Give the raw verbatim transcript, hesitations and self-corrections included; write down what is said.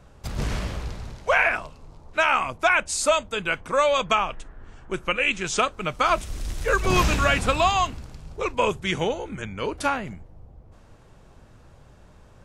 Well, now that's something to crow about. With Pelagius up and about, you're moving right along. We'll both be home in no time.